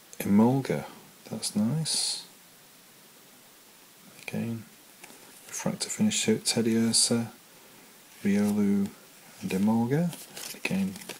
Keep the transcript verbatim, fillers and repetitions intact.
Emulga, that's nice. Again, refractor finish to it, Teddy Ursa, Riolu and Emulga. Again,